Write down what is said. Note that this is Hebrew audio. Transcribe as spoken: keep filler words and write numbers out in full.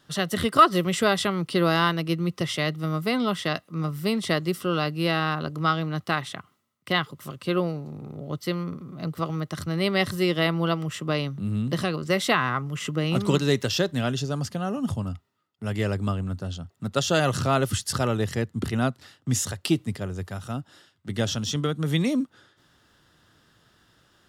שהיה צריך לקרות, זה מישהו היה שם, כאילו היה נגיד מתעשת, ומבין לו, מבין שעדיף לו להגיע לגמר עם נטשה. כן, אנחנו כבר כאילו רוצים, הם כבר מתכננים איך זה ייראה מול המושבעים. דרך אגב, זה שהמושבעים... את קוראת לזה התעשת, נראה לי שזה המסקנה לא נכונה, להגיע לגמר עם נטשה. נטשה הלכה לאיפה שצריכה ללכת, מבחינת משחקית נקרא לזה ככה, בגלל שאנשים באמת מבינים,